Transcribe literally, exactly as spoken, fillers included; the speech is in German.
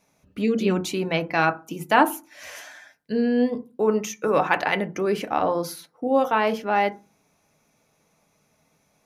Beauty, Beauty, Make-up, dies, das. Mm, Und äh, hat eine durchaus hohe Reichweite